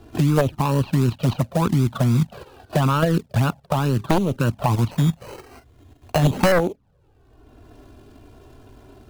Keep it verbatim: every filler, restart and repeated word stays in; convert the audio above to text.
the U S policy is to support Ukraine, and I I agree with that policy. And so